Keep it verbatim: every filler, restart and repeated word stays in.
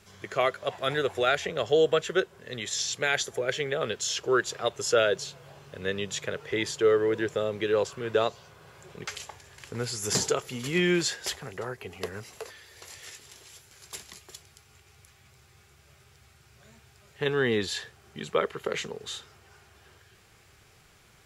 the caulk up under the flashing, a whole bunch of it, and you smash the flashing down and it squirts out the sides. And then you just kind of paste over with your thumb, get it all smoothed out. And this is the stuff you use. It's kind of dark in here. Henry's, used by professionals.